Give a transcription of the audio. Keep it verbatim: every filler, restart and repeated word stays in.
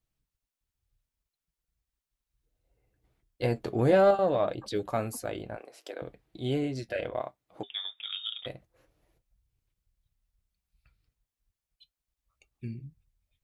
えっと、親は一応関西なんですけど、家自体は北海道で、うん。